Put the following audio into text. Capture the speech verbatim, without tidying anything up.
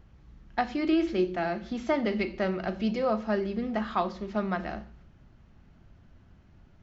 a few days later he sent the victim a video of her leaving the house with her mother